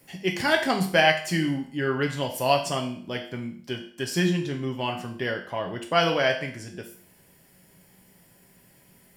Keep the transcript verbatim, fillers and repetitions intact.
it kind of comes back to your original thoughts on like the the decision to move on from Derek Carr, which by the way I think is a def-